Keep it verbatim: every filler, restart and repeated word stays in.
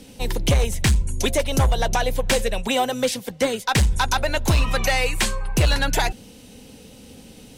ain't for K's. We taking over like Bali for president. We on a mission for days. I've been, I've been a queen for days, killing them tracks.